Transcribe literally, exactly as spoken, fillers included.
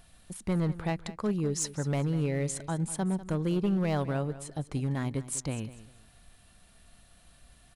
has been in practical use for many years on some of the leading railroads of the United States.